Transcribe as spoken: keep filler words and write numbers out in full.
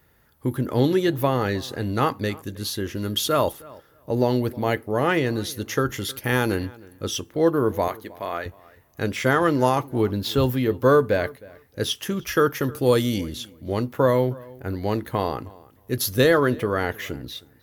who can only advise and not make the decision himself. Along with Mike Ryan as the church's canon, a supporter of Occupy, and Sharon Lockwood and Sylvia Burbeck as two church employees, one pro and one con. It's their interactions,